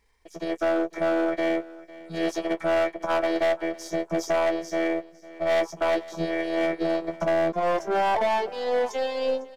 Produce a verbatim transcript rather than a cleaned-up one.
It's decoded using the correct polynomial synthesizer. That's my carrier in the purpose what I'm using.